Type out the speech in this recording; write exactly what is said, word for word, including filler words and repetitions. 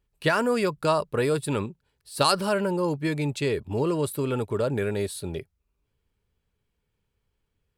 Canoe యొక్క ప్రయోజనం సాధారణంగా ఉపయోగించే మూలవస్తువులను కూడా నిర్ణయిస్తుంది.